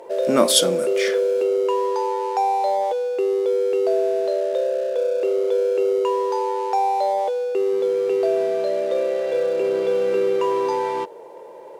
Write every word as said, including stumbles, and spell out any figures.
not so much.